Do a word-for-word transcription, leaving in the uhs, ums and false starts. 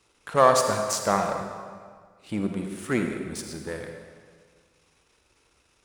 Cross that stile, he would be free, Missus Adair.